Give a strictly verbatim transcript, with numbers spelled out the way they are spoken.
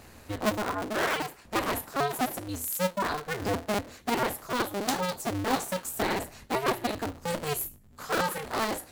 lives, that has caused us to be super unproductive, that has caused little to no success, that has been completely causing us